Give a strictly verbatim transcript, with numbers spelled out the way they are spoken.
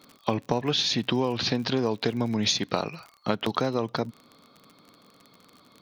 El poble se situa al centre del terme municipal, a tocar del cap de Tarragona.